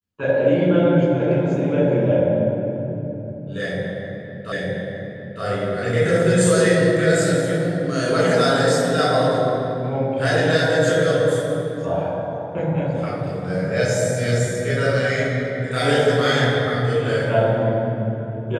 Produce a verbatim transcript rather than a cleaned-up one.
تقريبا مش متاكد بس تقريبا كان لا. لا. طيب. طيب انا كده فاضل لي سؤالين، ممكن اسال فيهم آه، واحد على اسم اللاعب على طول. ممكن. هل اللاعب ده تشابي الونسو؟ صح. الحمد لله. يس يس كده انا ايه، اتعادلت معاك الحمد لله. اتعادلنا.